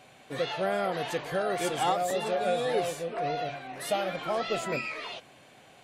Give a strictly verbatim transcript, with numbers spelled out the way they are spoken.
It's a crown, it's a curse, it as well as a, as a, a sign of accomplishment.